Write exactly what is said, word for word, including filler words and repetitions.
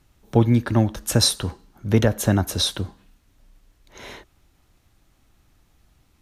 podniknout cestu, vydat se na cestu.